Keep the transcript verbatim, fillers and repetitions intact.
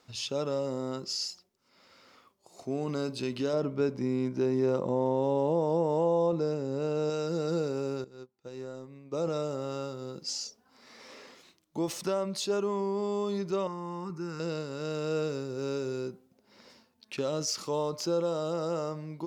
بشر است. خون جگر به دیده آل پیمبر است. گفتم چه روی داده که از خاطرم